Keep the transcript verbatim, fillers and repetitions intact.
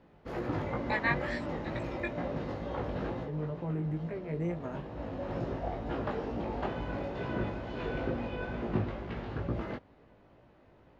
Bản năng á. Ừ, nó còn lính đứng canh ngày đêm mà.